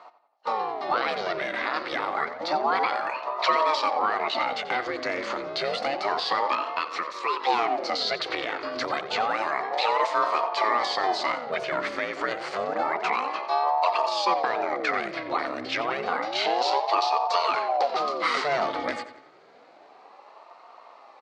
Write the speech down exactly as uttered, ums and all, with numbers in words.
Weight limit happy hour tomorrow. Try this at Renaissance every day from Tuesday till Sunday and from three p m to six p m to enjoy our beautiful Ventura sunset with your favorite food or drink. You can sip on your drink while enjoying our cheesy quesadilla filled with